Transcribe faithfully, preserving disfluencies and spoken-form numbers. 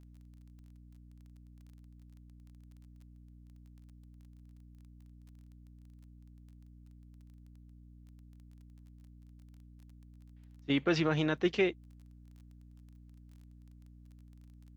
Sí, pues imagínate que,